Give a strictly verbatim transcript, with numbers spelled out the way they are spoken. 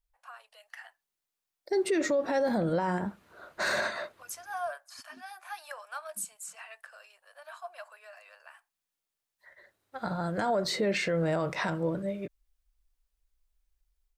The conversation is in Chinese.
怕一边看。但据说拍得很烂。我记得反正它有那么几集还是可以的，但是后面会越来越烂。啊，那我确实没有看过那个。